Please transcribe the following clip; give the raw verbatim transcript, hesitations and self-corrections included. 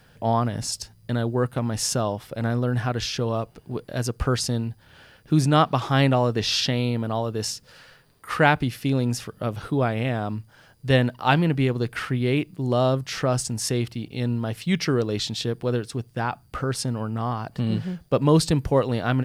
honest and I work on myself and I learn how to show up w- as a person who's not behind all of this shame and all of this crappy feelings for, of who I am, then I'm going to be able to create love, trust, and safety in my future relationship, whether it's with that person or not. Mm-hmm. But most importantly, I'm